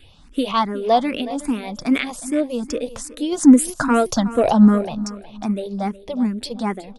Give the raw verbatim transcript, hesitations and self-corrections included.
He had a letter in his hand and asked Sylvia to excuse Missus Carleton for a moment, and they left the room together.